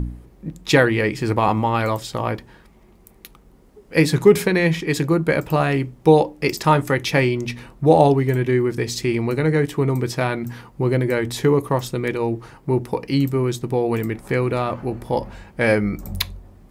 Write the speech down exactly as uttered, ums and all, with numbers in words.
Jerry Yates is about a mile offside. It's a good finish, it's a good bit of play, but it's time for a change. What are we going to do with this team? We're going to go to a number ten, we're going to go two across the middle, we'll put Ibu as the ball winning midfielder, we'll put um,